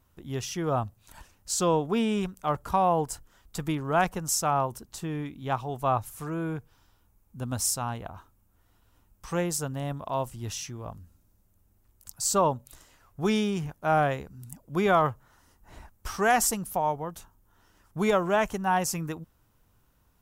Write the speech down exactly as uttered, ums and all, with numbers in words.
Yeshua. So we are called to be reconciled to Yahovah through the Messiah. Praise the name of Yeshua. So we uh, we are pressing forward. We are recognizing that